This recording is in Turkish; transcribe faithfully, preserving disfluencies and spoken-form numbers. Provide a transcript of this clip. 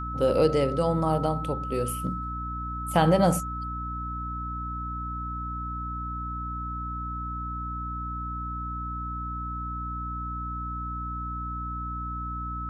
ödevde onlardan topluyorsun. Sende nasıl?